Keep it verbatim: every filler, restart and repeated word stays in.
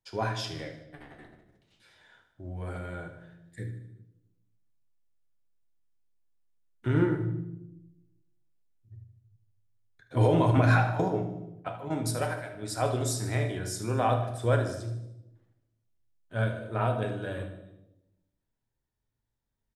مش وحش يعني. و امم هم هم حقهم حقهم بصراحه كانوا يصعدوا نص نهائي، بس لولا عضة سواريز دي. آه، العض ال-